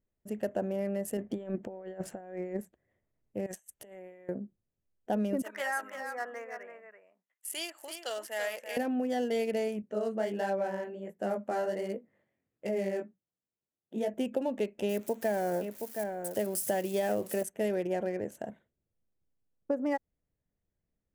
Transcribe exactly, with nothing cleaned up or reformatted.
música también en ese tiempo, ya sabes. Este, también se Siento que me era hace... muy alegre. Sí, justo, o sea, era muy alegre y todos bailaban y estaba padre. Eh, ¿y a ti como que qué época, qué época te gustaría o crees que debería regresar? Pues mira,